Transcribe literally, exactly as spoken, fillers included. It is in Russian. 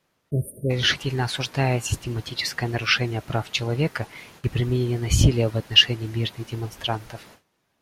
Я решительно осуждаю систематическое нарушение прав человека и применение насилия в отношении мирных демонстрантов.